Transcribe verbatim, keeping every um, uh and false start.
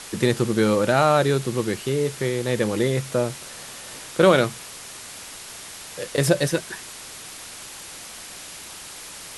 tienes tu propio horario, tu propio jefe, nadie te molesta. Pero bueno, esa, esa,